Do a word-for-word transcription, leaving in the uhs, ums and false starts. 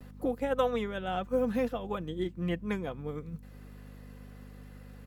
กูแค่ต้องมีเวลาเพิ่มให้เขากว่านี้อีกนิดนึงอ่ะมึง